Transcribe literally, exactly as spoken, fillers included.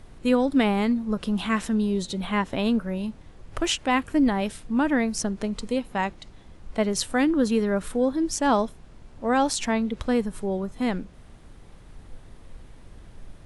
The old man, looking half amused and half angry, pushed back the knife, muttering something to the effect that his friend was either a fool himself, or else trying to play the fool with him.